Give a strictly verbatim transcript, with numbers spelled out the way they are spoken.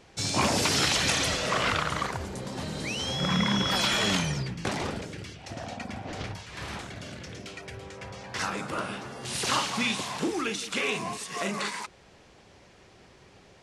Kyber, stop these foolish games and...